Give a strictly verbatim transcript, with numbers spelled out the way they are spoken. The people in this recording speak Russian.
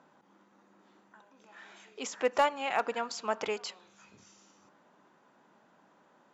испытание огнем смотреть